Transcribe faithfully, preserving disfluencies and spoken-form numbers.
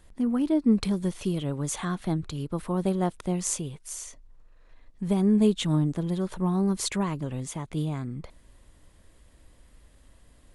They waited until the theater was half empty before they left their seats. Then they joined the little throng of stragglers at the end.